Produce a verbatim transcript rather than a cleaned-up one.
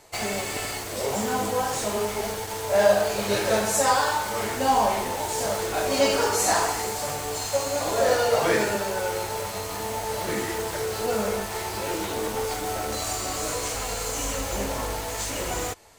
On envoie sur le fond. Euh, il est comme ça. Non, il est comme ça. Il est comme ça. Euh, oui. Euh, oui.